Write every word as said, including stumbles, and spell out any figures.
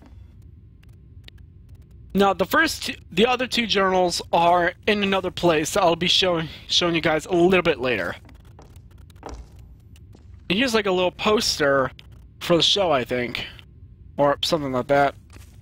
Now, the first, two, the other two journals are in another place. I'll be showing showing you guys a little bit later. And here's like a little poster for the show, I think, or something like that.